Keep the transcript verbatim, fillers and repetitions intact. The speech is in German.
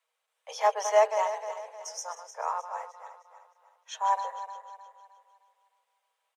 Ich habe sehr gerne mit Ihnen zusammengearbeitet. Schade.